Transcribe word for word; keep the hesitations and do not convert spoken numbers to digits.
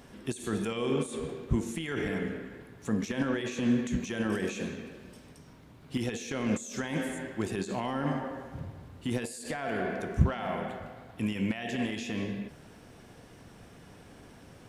is for those who fear him from generation to generation. He has shown strength with his arm. He has scattered the proud in the imagination.